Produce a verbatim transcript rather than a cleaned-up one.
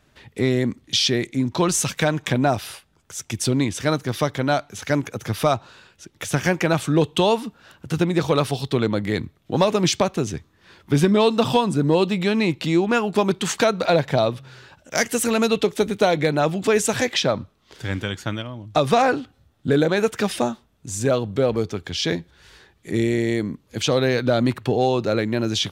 שעם כל שחקן כנף, קיצוני, שחקן התקפה, שחקן התקפה, שחקן כנף לא טוב, אתה תמיד יכול להפוך אותו למגן. הוא אמר את המשפט הזה. וזה מאוד נכון, זה מאוד הגיוני, כי הוא אומר, הוא כבר מתופקד על הקו, רק צריך ללמד אותו קצת את ההגנה, והוא כבר ישחק שם. טרנט אלכסנדר ארנולד. אבל, ללמד התקפה, זה הרבה הרבה יותר קשה. אפשר להעמיק פה עוד על העניין הזה